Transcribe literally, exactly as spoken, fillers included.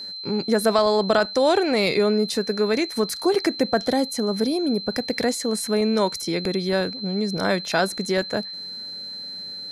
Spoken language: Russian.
Я сдавала лабораторный, и он мне что-то говорит, вот сколько ты потратила времени, пока ты красила свои ногти? Я говорю, я ну, не знаю, час где-то.